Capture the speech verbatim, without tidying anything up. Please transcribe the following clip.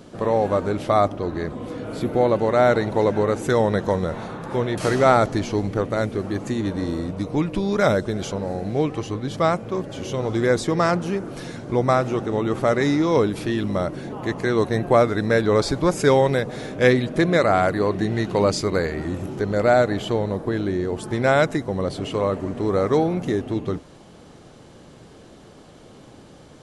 Prova del fatto che si può lavorare in collaborazione con, con i privati su importanti obiettivi di, di cultura e quindi sono molto soddisfatto. Ci sono diversi omaggi, l'omaggio che voglio fare io, il film che credo che inquadri meglio la situazione, è Il Temerario di Nicolas Rey. I temerari sono quelli ostinati come l'assessore alla cultura Ronchi e tutto il